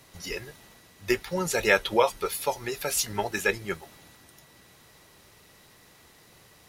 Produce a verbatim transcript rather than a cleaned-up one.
euclidienne, des points aléatoires peuvent former facilement des alignements.